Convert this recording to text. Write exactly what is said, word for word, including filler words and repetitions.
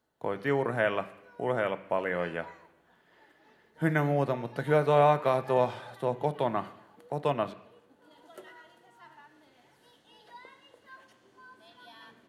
koitin urheilla, urheilla paljon ja ynnä muuta, mutta kyllä tuo alkaa tuo, tuo kotona, kotona